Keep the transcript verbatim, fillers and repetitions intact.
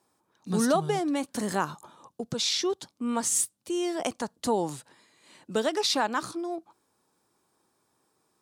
הוא לא באמת רע, הוא פשוט מסתיר את הטוב. ברגע שאנחנו